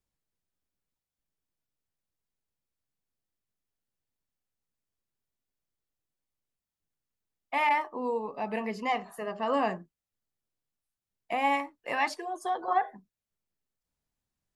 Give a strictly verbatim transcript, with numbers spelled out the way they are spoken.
É, o, a Branca de Neve que você tá falando? É, eu acho que lançou agora.